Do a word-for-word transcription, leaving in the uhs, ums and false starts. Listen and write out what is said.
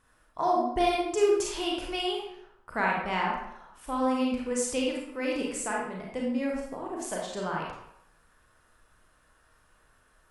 "Oh, Ben, do take me!" cried Bab, falling into a state of great excitement at the mere thought of such delight.